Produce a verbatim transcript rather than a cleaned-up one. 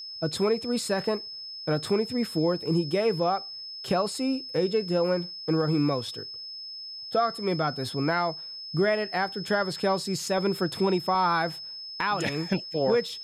a twenty-three second, and a twenty-three fourth, and he gave up Kelsey, A J Dillon, and Raheem Mostert. Talk to me about this one. Now, granted, after Travis Kelce's seven for twenty-five outing, which